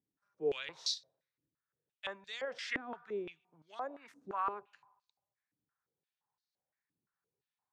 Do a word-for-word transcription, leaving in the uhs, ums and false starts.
voice, and there shall be one flock